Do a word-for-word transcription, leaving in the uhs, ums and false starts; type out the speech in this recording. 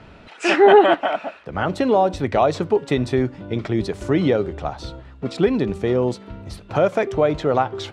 The mountain lodge the guys have booked into includes a free yoga class, which Lyndon feels is the perfect way to relax